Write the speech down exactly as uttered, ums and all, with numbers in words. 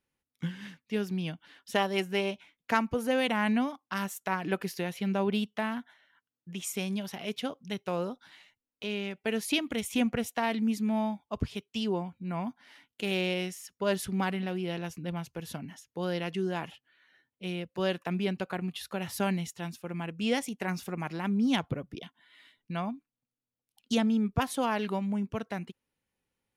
Dios mío. O sea, desde campos de verano hasta lo que estoy haciendo ahorita, diseño, o sea, he hecho de todo, eh, pero siempre, siempre está el mismo objetivo, ¿no? Que es poder sumar en la vida de las demás personas, poder ayudar, eh, poder también tocar muchos corazones, transformar vidas y transformar la mía propia, ¿no? Y a mí me pasó algo muy importante